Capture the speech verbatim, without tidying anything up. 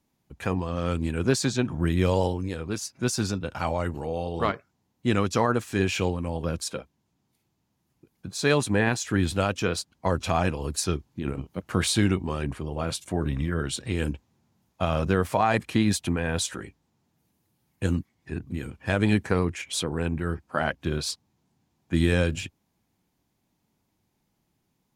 come on, you know, this isn't real. You know, this, this isn't how I roll. Right. You know, it's artificial and all that stuff. But sales mastery is not just our title. It's a, you know, a pursuit of mine for the last forty years. And, uh, there are five keys to mastery. And, you know, having a coach, surrender, practice, the edge,